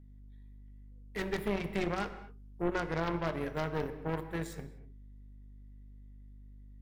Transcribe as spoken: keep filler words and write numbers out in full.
En definitiva, una gran variedad de deportes en